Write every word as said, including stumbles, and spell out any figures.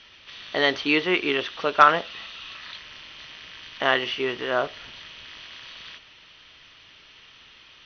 And then to use it, you just click on it. And I just used it up.